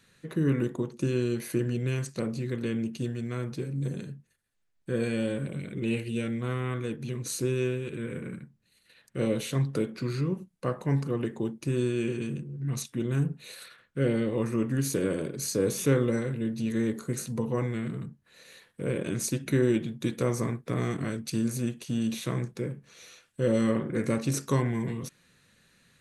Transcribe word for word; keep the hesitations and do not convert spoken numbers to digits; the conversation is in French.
Que le côté féminin, c'est-à-dire les Nicki Minaj, les, euh, les Rihanna, les Beyoncé, euh, euh, chantent toujours. Par contre, le côté masculin, euh, aujourd'hui, c'est, c'est seul, euh, je dirais, Chris Brown, euh, euh, ainsi que de, de temps en temps euh, Jay-Z qui chante. Euh, les artistes comme